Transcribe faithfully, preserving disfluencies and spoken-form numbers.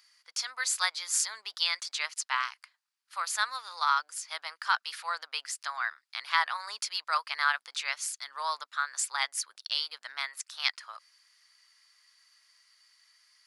The timber sledges soon began to drift back, for some of the logs had been cut before the big storm and had only to be broken out of the drifts and rolled upon the sleds with the aid of the men's cant hook.